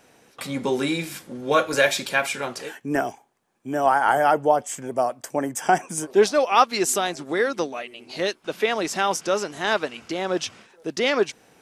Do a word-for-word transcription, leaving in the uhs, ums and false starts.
Can you believe what was actually captured on tape? No. No, I, I watched it about twenty times. There's no obvious signs where the lightning hit. The family's house doesn't have any damage. The damage